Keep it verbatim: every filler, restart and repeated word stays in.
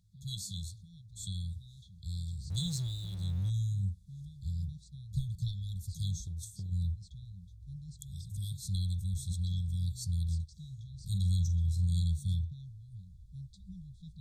pieces. So uh, these are all the new uh, protocol modifications for uh, vaccinated versus non-vaccinated individuals in the N F L.